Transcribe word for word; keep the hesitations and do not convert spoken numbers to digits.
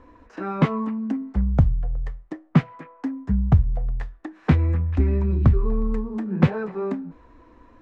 Thinking you'll never